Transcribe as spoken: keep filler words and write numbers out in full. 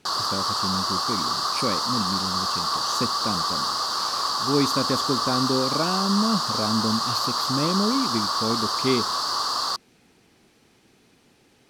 che stava facendo in quel periodo, cioè nel millenovecentosettantanove. Voi state ascoltando RAM, Random Access Memory, vi ricordo che